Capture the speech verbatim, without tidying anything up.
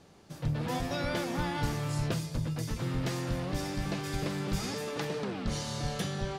from their hands.